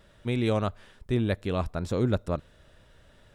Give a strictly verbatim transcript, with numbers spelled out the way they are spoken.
miljoona tilille kilahtaa, niin se on yllättävän